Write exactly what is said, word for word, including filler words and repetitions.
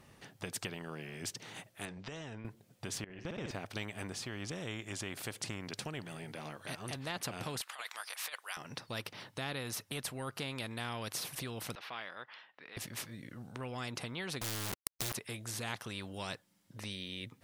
that's getting raised. And then the Series A is happening, and the Series A is a fifteen to twenty million dollars round. And, and that's a uh, post-product market fit round. Like, that is, it's working, and now it's fuel for the fire. If, if you rewind ten years ago, it's exactly what the